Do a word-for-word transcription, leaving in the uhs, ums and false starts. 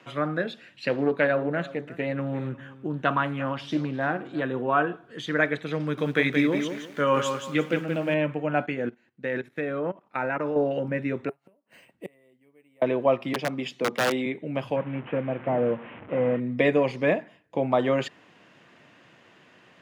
grandes, seguro que hay algunas que tienen un, un tamaño similar y al igual, sí es verdad que estos son muy competitivos, pero yo poniéndome un poco en la piel del C E O a largo o medio plazo, eh, yo vería, al igual que ellos han visto que hay un mejor nicho de mercado en B dos B con mayores